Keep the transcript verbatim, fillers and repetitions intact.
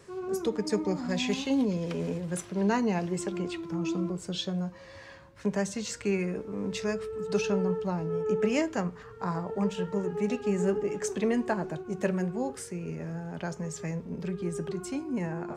Столько теплых ощущений и воспоминаний о Льве Сергеевиче, потому что он был совершенно фантастический человек в душевном плане. И при этом а он же был великий экспериментатор. И терменвокс, и разные свои другие изобретения